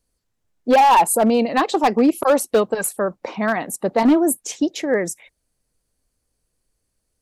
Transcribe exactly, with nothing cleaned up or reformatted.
Yes. I mean, in actual fact, we first built this for parents, but then it was teachers